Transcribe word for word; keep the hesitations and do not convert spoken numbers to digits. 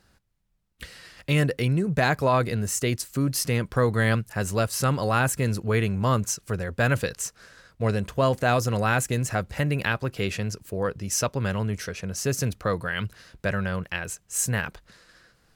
And a new backlog in the state's food stamp program has left some Alaskans waiting months for their benefits. More than twelve thousand Alaskans have pending applications for the Supplemental Nutrition Assistance Program, better known as SNAP.